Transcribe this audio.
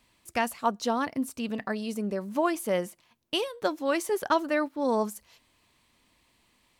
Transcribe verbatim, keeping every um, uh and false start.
discuss how Jon and Stephen are using their voices and the voices of their wolves